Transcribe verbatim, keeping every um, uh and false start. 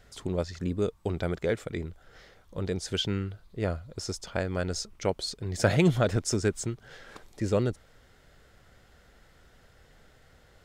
tun, was ich liebe und damit Geld verdienen. Und inzwischen, ja, ist es Teil meines Jobs, in dieser Hängematte zu sitzen, die Sonne